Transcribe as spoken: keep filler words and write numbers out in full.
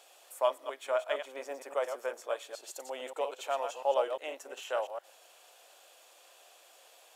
front, which are H V's integrated ventilation system, where you've got the channels hollowed into the shell.